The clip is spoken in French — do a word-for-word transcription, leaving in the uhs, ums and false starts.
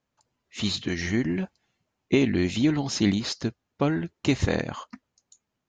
Fils de Jules et le violoncelliste Paul Queffert.